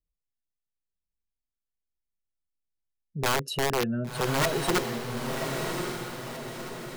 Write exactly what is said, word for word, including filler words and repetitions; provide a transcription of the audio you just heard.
Ve chévere, ¿no? Sonaba- eso lo-